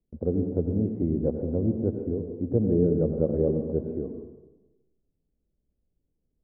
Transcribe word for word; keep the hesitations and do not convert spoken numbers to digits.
la prevista d'inici i de finalització i també el lloc de realització.